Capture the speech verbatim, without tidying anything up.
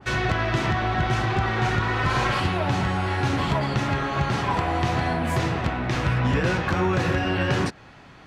Yeah, go ahead.